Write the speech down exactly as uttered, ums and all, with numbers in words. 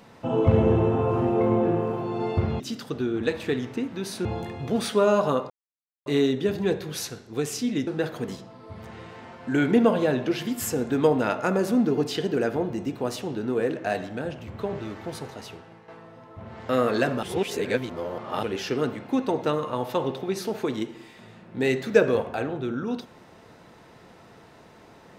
Titre de l'actualité de ce bonsoir et bienvenue à tous. Voici les mercredis. Le mémorial d'Auschwitz demande à Amazon de retirer de la vente des décorations de Noël à l'image du camp de concentration. Un lama sur les chemins du Cotentin a enfin retrouvé son foyer. Mais tout d'abord, allons de l'autre.